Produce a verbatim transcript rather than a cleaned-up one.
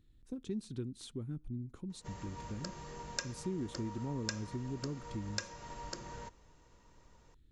Such incidents were happening constantly today and seriously demoralizing the dog teams.